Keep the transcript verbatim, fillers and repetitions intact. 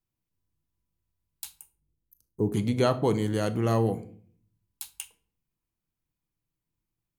Òkè gíga pọ̀ ní ilẹ̀ adúláwọ̀.